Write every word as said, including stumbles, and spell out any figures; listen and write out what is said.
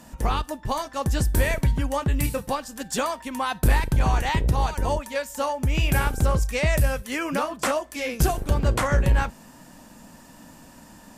Problem punk, I'll just bury you underneath a bunch of the junk in my backyard. Act hard, oh you're so mean, I'm so scared of you, no joking. Choke on the burden, I